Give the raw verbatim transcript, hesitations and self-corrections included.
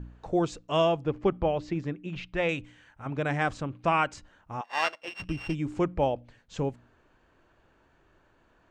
course of the football season. Each day, I'm going to have some thoughts uh, on H B C U football. So if